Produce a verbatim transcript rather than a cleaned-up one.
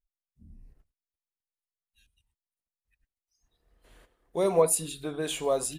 Ouais, moi, si je devais choisir,